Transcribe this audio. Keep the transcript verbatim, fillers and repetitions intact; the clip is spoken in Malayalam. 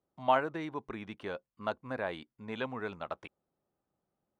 മഴദൈവ പ്രീതിക്ക് നഗ്നരായി നിലമുഴൽ നടത്തി.